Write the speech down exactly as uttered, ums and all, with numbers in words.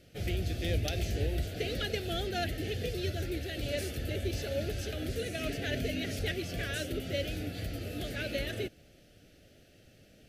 Fim de ter vários shows. Tem uma demanda reprimida no Rio de Janeiro desses shows. É muito legal os caras terem se arriscado, terem mandado essa.